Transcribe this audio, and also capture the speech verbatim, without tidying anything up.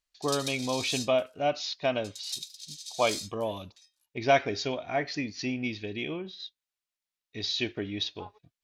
squirming motion, but that's kind of quite broad. Exactly. So actually seeing these videos is super useful.